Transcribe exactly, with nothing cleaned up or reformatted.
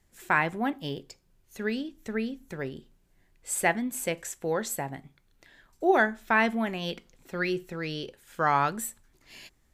five one eight, three three three, seven six four seven or five one eight, three three, FROGS.